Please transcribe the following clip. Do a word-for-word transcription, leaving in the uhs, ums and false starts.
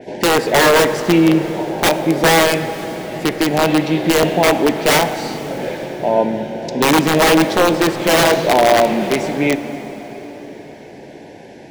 This R X T Top Design fifteen hundred G P M pump with jacks. Um, the reason why we chose this jack, um, basically